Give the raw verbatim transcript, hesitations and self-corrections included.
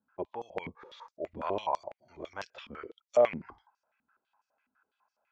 Rapport, on va, on va mettre un